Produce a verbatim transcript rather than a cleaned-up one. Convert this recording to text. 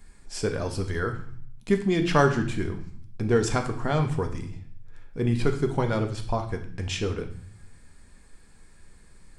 Said Elzevir, "Give me a charge or two, and there is half a crown for thee." And he took the coin out of his pocket and showed it.